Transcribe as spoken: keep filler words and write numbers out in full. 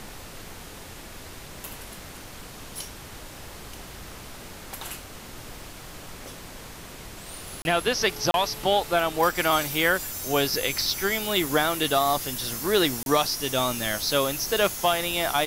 Now this exhaust bolt that I'm working on here was extremely rounded off and just really rusted on there. So instead of fighting it, I